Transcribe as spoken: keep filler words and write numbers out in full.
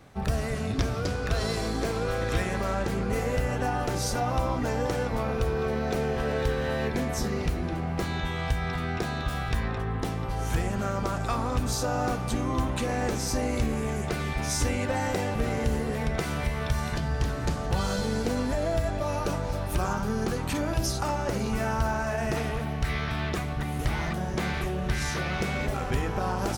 Så du kan se, se hvad jeg vil. Brændende læber, flammende kys og jeg. Jeg vil bare